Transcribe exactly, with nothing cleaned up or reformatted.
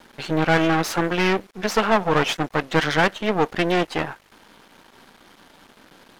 Генеральную Ассамблею безоговорочно поддержать его принятие.